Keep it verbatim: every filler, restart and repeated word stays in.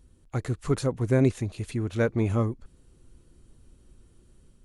I could put up with anything if you would let me hope.